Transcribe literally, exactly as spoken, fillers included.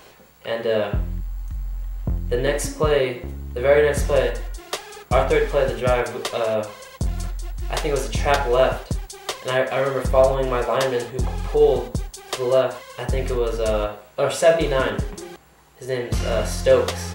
And uh, the next play, the very next play, our third play of the drive, uh, I think it was a trap left. And I, I remember following my lineman who pulled to the left. I think it was, uh, or seventy-nine. His name's uh, Stokes.